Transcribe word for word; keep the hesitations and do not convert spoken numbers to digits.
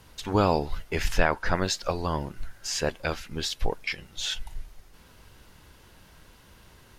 'Well, if thou comest alone,' said of misfortunes.